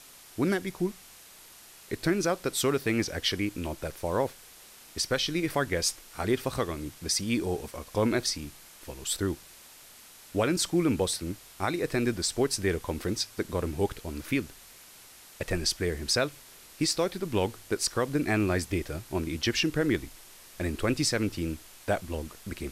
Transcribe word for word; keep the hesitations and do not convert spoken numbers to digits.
Wouldn't that be cool? It turns out that sort of thing is actually not that far off, especially if our guest Ali Al-Fakhrani, the C E O of Arqam F C, follows through. While in school in Boston, Ali attended the sports data conference that got him hooked on the field. A tennis player himself, he started a blog that scrubbed and analyzed data on the Egyptian Premier League, and in twenty seventeen, that blog became